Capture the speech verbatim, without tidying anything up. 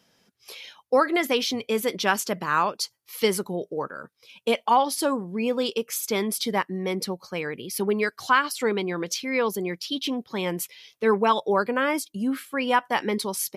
Organization isn't just about physical order. It also really extends to that mental clarity. So when your classroom and your materials and your teaching plans, they're well organized, you free up that mental space